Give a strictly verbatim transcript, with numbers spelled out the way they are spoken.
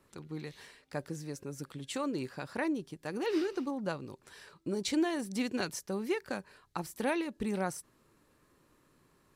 Это были, как известно, заключенные, их охранники и так далее, но это было давно. Начиная с девятнадцатого века Австралия прирастала